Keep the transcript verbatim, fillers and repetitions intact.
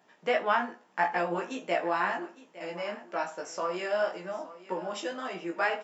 that one I I will eat that one and then plus the soya you know promotion lor if you buy